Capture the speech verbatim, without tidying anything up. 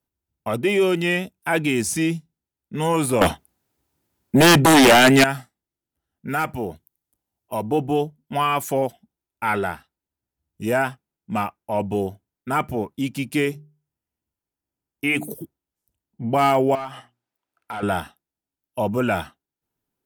ọ dịghị onye a ga-esi n'ụzọ na-edoghị anya napụ ọbụbụ nwaafọ ala ya ma ọ bụ napụ ikike ịgbawa ala ọbụla